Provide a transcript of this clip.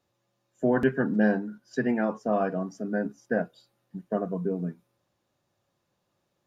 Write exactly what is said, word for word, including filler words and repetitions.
Four different men sitting outside on cement steps in front of a building.